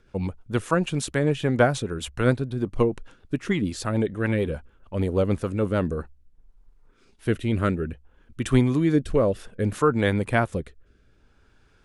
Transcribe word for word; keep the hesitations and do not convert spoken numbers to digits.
The French and Spanish ambassadors presented to the Pope the treaty signed at Granada on the eleventh of November, fifteen hundred, between Louis the Twelfth and Ferdinand the Catholic.